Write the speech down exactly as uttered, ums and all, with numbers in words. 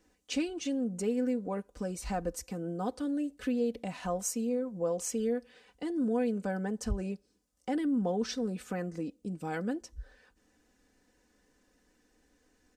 Change in daily workplace habits can not only create a healthier, wealthier, and more environmentally and emotionally friendly environment,